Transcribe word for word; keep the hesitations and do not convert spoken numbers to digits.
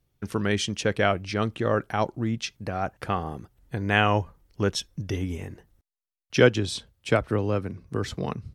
information, check out junkyard outreach dot com. And now let's dig in. Judges chapter eleven, verse one.